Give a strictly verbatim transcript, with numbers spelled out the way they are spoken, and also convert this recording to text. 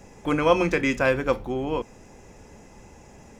กูนึกว่ามึงจะดีใจไปกับกู